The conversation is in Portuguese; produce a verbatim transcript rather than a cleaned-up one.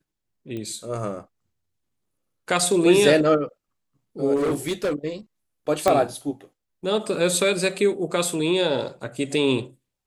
Isso. Aham. Pois é, Caçulinha, não, eu, eu o. vi também. Pode falar, Sim. desculpa. Não, t- eu só ia dizer que o caçulinha aqui tem.